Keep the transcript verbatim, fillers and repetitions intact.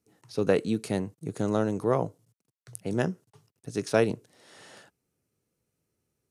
so that you can you can learn and grow. Amen. It's exciting.